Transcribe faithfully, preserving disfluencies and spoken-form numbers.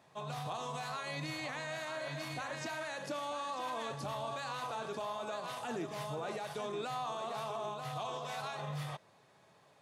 فوق عینیه در شب تو تا به ابد بالا علی و ید الله.